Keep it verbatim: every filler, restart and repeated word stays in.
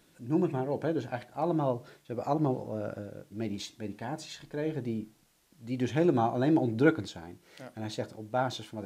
noem het maar op. Hè. Dus eigenlijk allemaal, ze hebben allemaal uh, medic- medicaties gekregen die, die dus helemaal alleen maar onderdrukkend zijn. Ja. En hij zegt op basis van wat